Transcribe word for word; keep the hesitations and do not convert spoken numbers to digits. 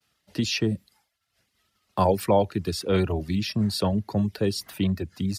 Die Auflage des Eurovision Song Contest findet diesen